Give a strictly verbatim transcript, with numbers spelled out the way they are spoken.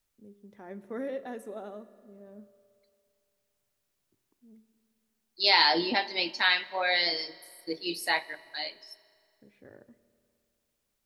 making time for it as well. Yeah. Yeah, you have to make time for it. It's a huge sacrifice. For sure.